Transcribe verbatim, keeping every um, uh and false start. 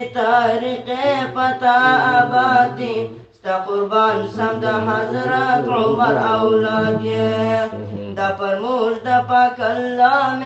तारीख पता आबादी Kurban samda Hazrat Umar auladnya dapat mustafa kalam